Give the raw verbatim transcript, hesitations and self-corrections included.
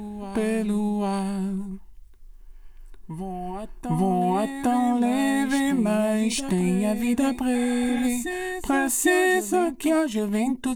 pelo ar. Voa tão, Voa tão leve, mas tem a vida breve. Precisa que a juventude